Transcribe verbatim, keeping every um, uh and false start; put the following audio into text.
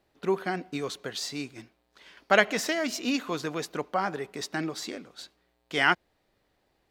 trujan y os persiguen, para que seáis hijos de vuestro Padre que está en los cielos, que hace